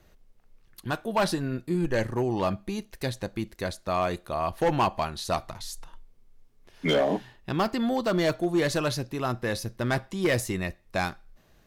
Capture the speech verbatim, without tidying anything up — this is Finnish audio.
mä kuvasin yhden rullan pitkästä pitkästä aikaa Fomapan satasta. Joo. Ja mä otin muutamia kuvia sellaisessa tilanteessa, että mä tiesin, että